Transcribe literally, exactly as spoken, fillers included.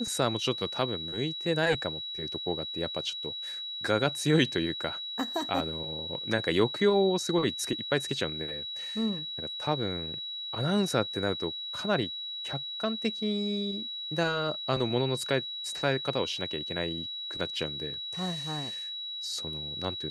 ンサーもちょっと多分向いてないかもっていうところがあって、やっぱちょっと我が強いというか、あのーなんか抑揚をすごいつけ、いっぱいつけちゃうんで、うん。なんか多分、アナウンサーってなると、かなり客観的な、あの、ものの使い、伝え方をしなきゃいけないくなっちゃうんで、はいはい。その、なんていう